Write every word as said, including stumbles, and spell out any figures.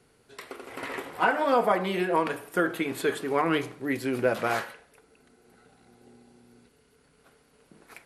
I don't know if I need it on the thirteen sixty-one. Let me resume that back.